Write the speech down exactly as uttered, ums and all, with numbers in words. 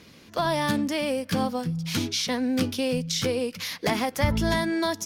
Ajándéka vagy, semmi kétség, lehetetlen nagy